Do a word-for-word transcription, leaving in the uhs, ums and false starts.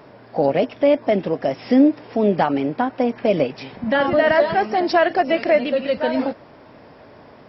corecte pentru că sunt fundamentate pe lege. Dar, dar asta se încearcă de credibilitate.